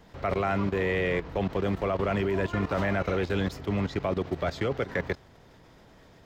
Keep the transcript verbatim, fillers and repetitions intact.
Parlant de com podem col·laborar a nivell d'Ajuntament a través de l'Institut Municipal d'Ocupació, perquè aquest